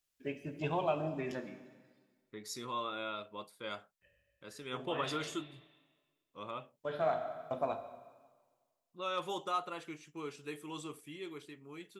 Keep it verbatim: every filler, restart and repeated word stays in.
Tem que se desenrolar no inglês ali. Tem que se enrolar, é, boto fé. É assim mesmo. Pô, mas eu estudo. Aham. Pode falar, pode falar. Não, eu ia voltar atrás, que eu, tipo, eu estudei filosofia, gostei muito.